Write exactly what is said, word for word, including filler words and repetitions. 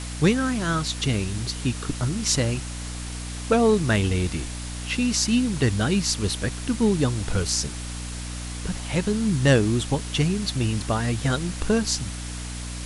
When I asked James, he could only say, "Well, my lady, she seemed a nice, respectable young person." But heaven knows what James means by a young person.